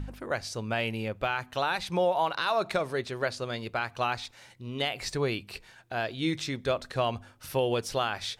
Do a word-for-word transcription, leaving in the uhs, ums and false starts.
And for WrestleMania Backlash, more on our coverage of WrestleMania Backlash next week. Uh, YouTube.com forward slash